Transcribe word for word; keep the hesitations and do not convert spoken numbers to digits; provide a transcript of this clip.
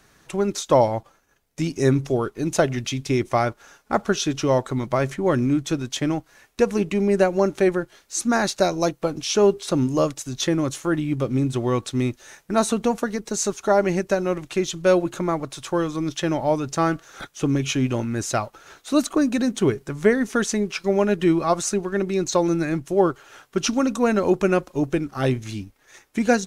to install the M four inside your G T A five. I appreciate you all coming by. If you are new to the channel, definitely do me that one favor, smash that like button, show some love to the channel. It's free to you but means the world to me. And also don't forget to subscribe and hit that notification bell. We come out with tutorials on the channel all the time, so make sure you don't miss out. So let's go ahead and get into it. The very first thing that you're going to want to do, obviously we're going to be installing the M four, but you want to go ahead and open up OpenIV. If you guys